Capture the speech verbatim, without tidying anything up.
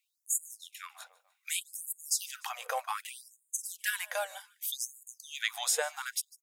Mais c'est le premier combat en gris. Tout le temps à l'école, là. Avec vos scènes dans la petite...